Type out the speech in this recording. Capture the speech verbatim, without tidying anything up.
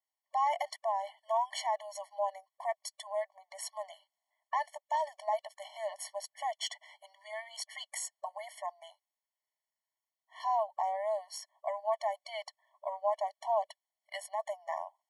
By and by, long shadows of morning crept toward me dismally, and the pallid light of the hills was stretched in weary streaks away from me. How I arose, or what I did, or what I thought, is nothing now.